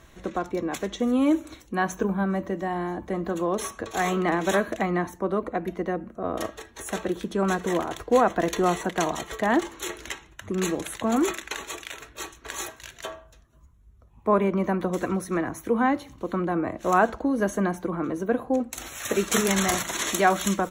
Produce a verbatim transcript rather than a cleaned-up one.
To papier na pečenie, nastrúhame teda tento vosk aj na vrch, aj na spodok, aby teda e, sa prichytil na tú látku a prepila sa tá látka tým voskom. Poriadne tam toho musíme nastruhať, potom dáme látku, zase nastruháme z vrchu, prikryjeme ďalším papierom.